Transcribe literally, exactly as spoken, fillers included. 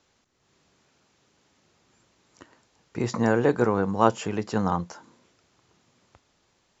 песня аллегровой младший лейтенант